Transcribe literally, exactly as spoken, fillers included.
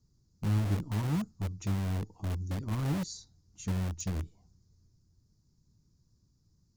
and in honor of General of the Armies, General J.